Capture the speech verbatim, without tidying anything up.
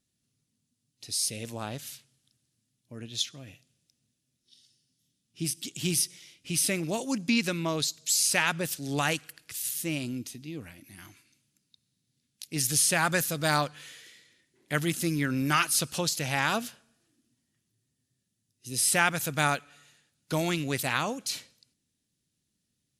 to save life or to destroy it. He's, he's, he's saying, what would be the most Sabbath-like thing to do right now? Is the Sabbath about everything you're not supposed to have? Is the Sabbath about going without?